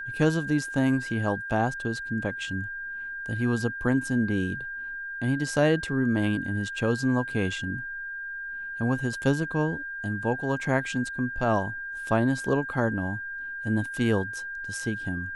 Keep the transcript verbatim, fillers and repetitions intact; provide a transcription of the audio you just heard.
Because of these things he held fast to his conviction that he was a prince indeed, and he decided to remain in his chosen location, and with his physical and vocal attractions compel the finest little cardinal in the fields to seek him.